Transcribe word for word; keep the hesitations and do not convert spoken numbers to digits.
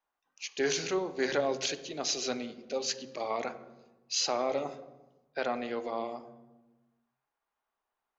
Čtyřhru vyhrál třetí nasazený italský pár Sara Erraniová.